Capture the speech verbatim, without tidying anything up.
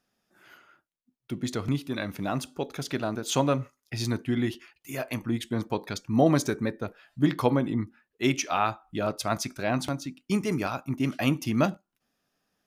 Du bist auch nicht in einem Finanzpodcast gelandet, sondern es ist natürlich der Employee Experience Podcast Moments That Matter. Willkommen im H R-Jahr zwanzig dreiundzwanzig, in dem Jahr, in dem ein Thema